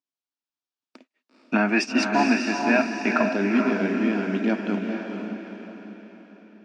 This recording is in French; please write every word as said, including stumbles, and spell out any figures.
L'investissement nécessaire est quant à lui évalué à un milliard d'euros.